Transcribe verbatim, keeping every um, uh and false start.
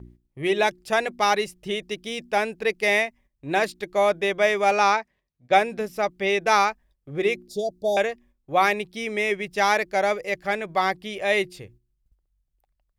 विलक्षण पारिस्थितिकी तन्त्रकेँ नष्ट कऽ देबयवला गन्धसफेदा वृक्षपर वानिकीमे विचार करब एखन बाँकी अछि।